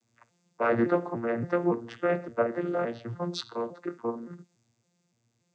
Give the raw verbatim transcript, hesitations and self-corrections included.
Beide Dokumente wurden später bei der Leiche von Scott gefunden.